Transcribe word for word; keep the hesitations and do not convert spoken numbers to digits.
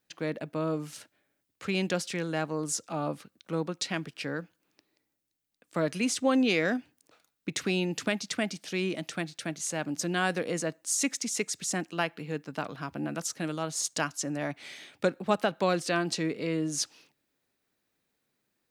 centigrade above pre-industrial levels of global temperature for at least one year between twenty twenty-three and twenty twenty-seven. So now there is a sixty-six percent likelihood that that will happen. And that's kind of a lot of stats in there. But what that boils down to is